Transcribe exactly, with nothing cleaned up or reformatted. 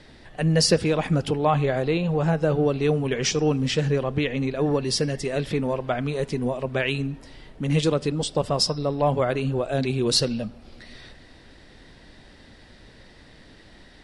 النسفي رحمة الله عليه. وهذا هو اليوم العشرون من شهر ربيع الأول سنة ألف وأربعمائة وأربعين من هجرة المصطفى صلى الله عليه وآله وسلم.